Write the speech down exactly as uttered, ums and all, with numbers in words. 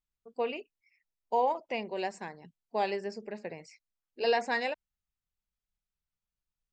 brócoli o tengo lasaña. ¿Cuál es de su preferencia? La lasaña